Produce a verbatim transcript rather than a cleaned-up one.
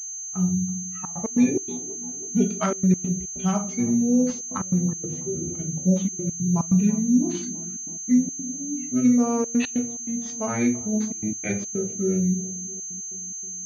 Ähm, habe ich mit einem Pistazien-Mousse, einem Löffel, einem großen Mandelmus, hm, ich würde mal schätzen, zwei großen Esslöffeln